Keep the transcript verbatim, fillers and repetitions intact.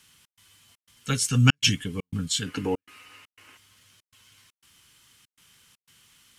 That's the magic of Omen, said the boy.